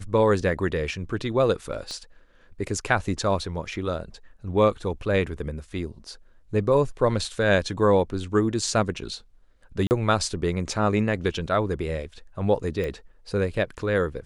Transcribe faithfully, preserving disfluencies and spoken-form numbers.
bore his degradation pretty well at first, because Kathy taught him what she learned and worked or played with him in the fields. They both promised fair to grow up as rude as savages, the young master being entirely negligent how they behaved and what they did, so they kept clear of it.